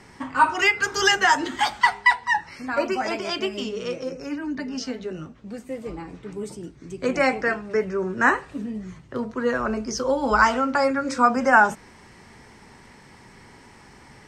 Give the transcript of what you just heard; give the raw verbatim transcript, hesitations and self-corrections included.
আপুরে একটু তুলে দেন। এটা কি এই রুমটা কিসের জন্য বুঝতেছি না, একটু বসি। এটা একটা বেডরুম না, উপরে অনেক কিছু। ও আয়রন টাইরন সবই দেওয়া আছে।